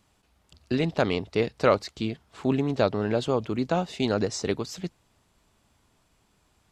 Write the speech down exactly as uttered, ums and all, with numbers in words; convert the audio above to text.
Lentamente Trotsky fu limitato nella sua autorità fino ad essere costretto